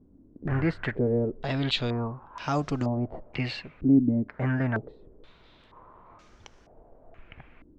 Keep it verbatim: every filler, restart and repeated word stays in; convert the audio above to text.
In this tutorial, I will show you how to do with this playback in Linux.